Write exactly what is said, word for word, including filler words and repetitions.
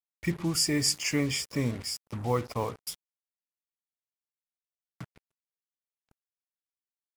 People say strange things, the boy thought.